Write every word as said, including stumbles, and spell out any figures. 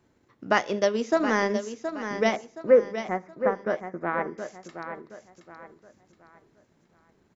But in the recent months, rat rates have started to rise.